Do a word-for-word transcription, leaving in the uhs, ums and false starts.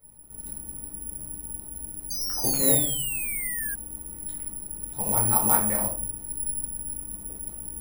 โอเคสองวันสามวันเดี๋ยว